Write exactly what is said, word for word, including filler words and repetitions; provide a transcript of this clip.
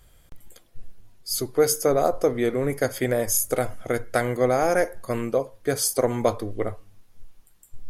Su questo lato vi è l'unica finestra, rettangolare, con doppia strombatura.